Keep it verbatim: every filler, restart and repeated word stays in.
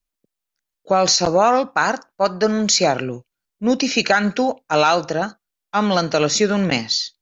Qualsevol part pot denunciar-lo, notificant-ho a l'altra amb l'antelació d'un mes.